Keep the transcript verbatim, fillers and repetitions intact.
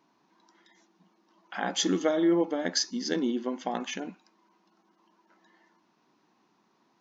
Absolute value of x is an even function.